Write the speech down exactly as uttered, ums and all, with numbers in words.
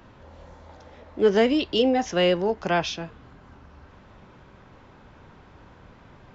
назови имя своего краша